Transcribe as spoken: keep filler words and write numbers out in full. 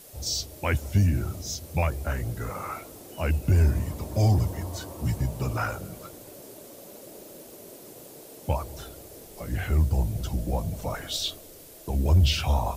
My fears, my anger. I buried all of it within the land. But I held on to one vice, the one shard